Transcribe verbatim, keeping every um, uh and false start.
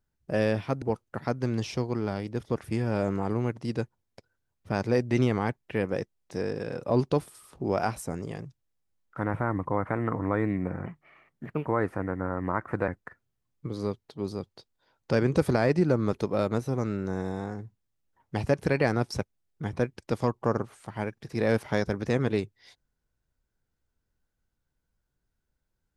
آه، حد بر... حد من الشغل هيضيف لك فيها معلومة جديدة، فهتلاقي الدنيا معاك بقت آه، ألطف وأحسن يعني. انا فاهمك، هو فعلا اونلاين آه، بيكون كويس. انا انا معاك في ده. بالظبط بالظبط. طيب انت في العادي لما بتبقى مثلا آه، محتاج تراجع نفسك، محتاج تفكر في حاجات كتير قوي في حياتك، بتعمل ايه؟